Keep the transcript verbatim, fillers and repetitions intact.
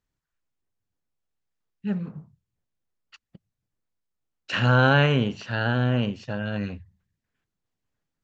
ใช่ใช่ใช่